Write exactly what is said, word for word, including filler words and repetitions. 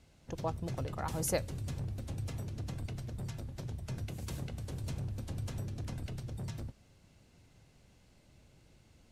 পথ মুকলি কৰা হৈছে